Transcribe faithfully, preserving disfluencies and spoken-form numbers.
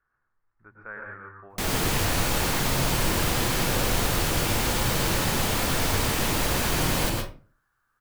The Taylor Report.